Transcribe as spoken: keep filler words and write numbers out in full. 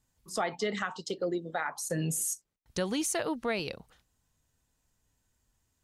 So I did have to take a leave of absence. Delisa Ubreu.